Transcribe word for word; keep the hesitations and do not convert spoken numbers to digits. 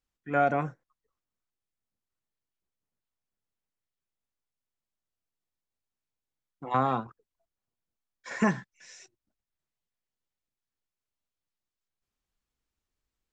Claro. Ah,